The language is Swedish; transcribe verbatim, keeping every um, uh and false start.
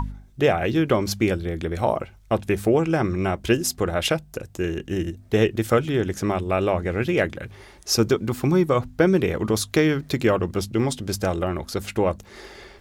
det är ju de spelregler vi har. Att vi får lämna pris på det här sättet. I, i, det, det följer ju liksom alla lagar och regler. Så då, då får man ju vara öppen med det. Och då ska ju, tycker jag, då, då måste beställaren också förstå att